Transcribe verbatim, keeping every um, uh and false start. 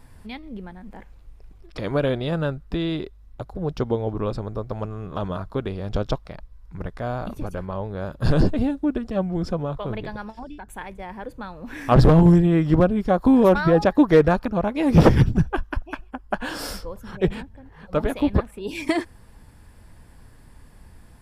Reunian gimana ntar? Kayaknya reunian nanti aku mau coba ngobrol sama teman-teman lama aku deh yang cocok ya. Mereka Ijah, pada mau nggak? Ya aku udah nyambung sama aku. Kalau mereka nggak gitu. Mau dipaksa aja, harus mau. Harus mau ini gimana nih aku harus diajak aku gak enakan orangnya gitu. eh, eh, tapi aku sih